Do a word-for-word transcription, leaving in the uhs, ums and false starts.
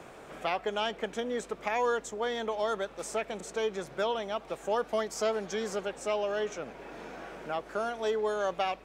Falcon nine continues to power its way into orbit. The second stage is building up to four point seven G's of acceleration. Now currently we're about